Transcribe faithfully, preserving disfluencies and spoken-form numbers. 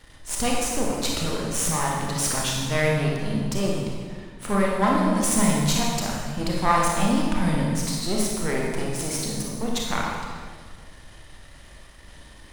states the witch killers slide the discussion very neatly indeed, for in one and the same chapter he defies any opponents to disprove the existence of witchcraft.